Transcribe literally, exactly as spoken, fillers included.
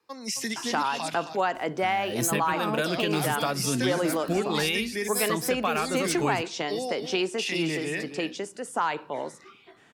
shots of what a day in the life of the kingdom really looks like. We're going to see these situations that Jesus uses to teach his disciples.